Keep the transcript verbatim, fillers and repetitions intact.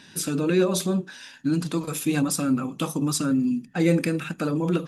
الصيدليه اصلا ان انت تقف فيها مثلا او تاخد مثلا ايا كان حتى لو مبلغ